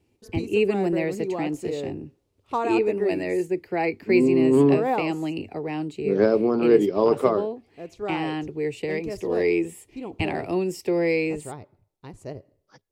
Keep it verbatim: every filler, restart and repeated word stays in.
And even when there's a transition, even when there's the cra- craziness mm-hmm. of family around you, we have one ready, a la carte. That's right. And we're sharing and stories and our own stories. That's right. I said it.